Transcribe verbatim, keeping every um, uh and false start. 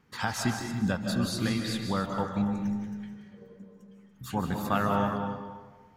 has it that two slaves were hoping for the pharaoh